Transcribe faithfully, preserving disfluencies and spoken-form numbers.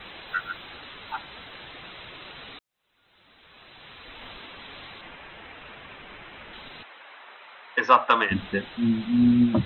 Esattamente. Mm-hmm.